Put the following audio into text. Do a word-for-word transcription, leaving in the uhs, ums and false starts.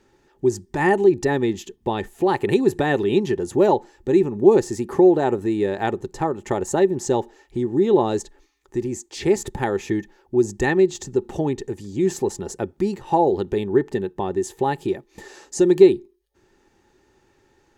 was badly damaged by flak, and he was badly injured as well. But even worse, as he crawled out of the uh, out of the turret to try to save himself, he realized that his chest parachute was damaged to the point of uselessness. A big hole had been ripped in it by this flak here. So McGee,